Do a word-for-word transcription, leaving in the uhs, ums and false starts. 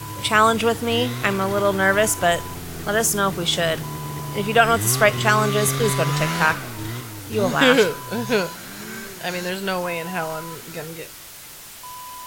challenge with me. I'm a little nervous, but let us know if we should. And if you don't know what the Sprite challenge is, please go to TikTok. You will laugh. I mean, there's no way in hell I'm gonna get